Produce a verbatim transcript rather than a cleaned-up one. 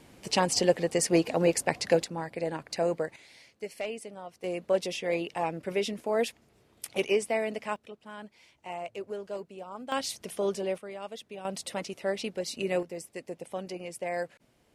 the chance to look at it this week, and we expect to go to market in October. The phasing of the budgetary um, provision for it, it is there in the capital plan. Uh, it will go beyond that, the full delivery of it, beyond twenty thirty. But, you know, there's the, the, the funding is there